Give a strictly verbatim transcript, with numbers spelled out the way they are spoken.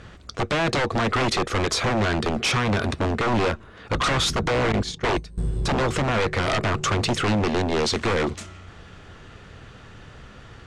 The bear dog migrated from its homeland in China and Mongolia across the Bering Strait to North America about twenty-three million years ago.